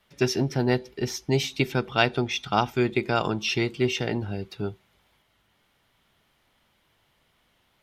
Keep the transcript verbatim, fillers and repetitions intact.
des Internet ist nicht die Verbreitung strafwürdiger und schädlicher Inhalte.